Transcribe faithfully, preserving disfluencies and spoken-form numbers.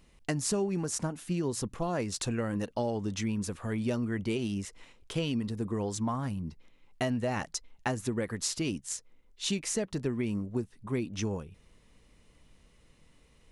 And so we must not feel surprised to learn that all the dreams of her younger days came into the girl's mind, and that, as the record states, she accepted the ring with great joy.